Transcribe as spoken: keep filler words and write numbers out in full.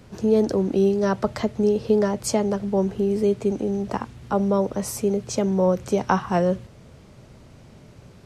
Hni an um i nga pakhat nih hi ngahchiahnak bawm hi zeitin in dah a mawngh a si na thiam maw tiah a hal.